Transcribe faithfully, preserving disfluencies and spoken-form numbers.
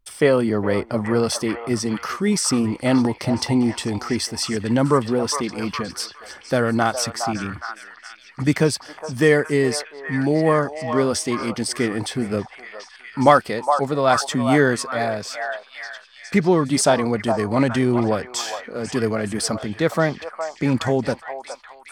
failure rate of real estate is increasing and will continue to increase this year. The number of real estate agents that are not succeeding, because there is more real estate agents getting into the market over the last two years as people are deciding what do they want to do, what uh, do they want to do something different, being told that